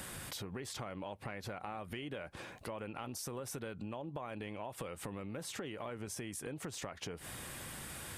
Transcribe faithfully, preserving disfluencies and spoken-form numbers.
To rest home operator Arvida got an unsolicited, non-binding offer from a mystery overseas infrastructure